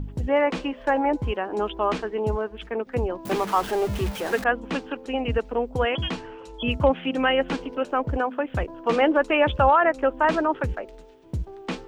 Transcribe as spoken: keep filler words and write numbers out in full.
dizer é que isso é mentira. Não estou a fazer nenhuma busca no canil. É uma falsa notícia. Por acaso fui surpreendida por um colega e confirmei essa situação que não foi feito. Pelo menos até esta hora que eu saiba não foi feito.